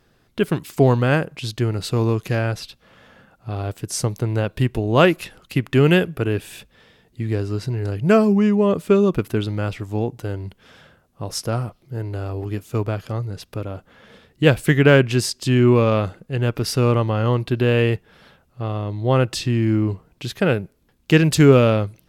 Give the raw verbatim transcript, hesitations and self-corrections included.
different format, just doing a solo cast. Uh, if it's something that people like, keep doing it. But if you guys listen and you're like, no, we want Philip, if there's a mass revolt, then I'll stop and uh, we'll get Phil back on this. But uh, yeah, figured I'd just do uh, an episode on my own today. Um, wanted to just kind of get into a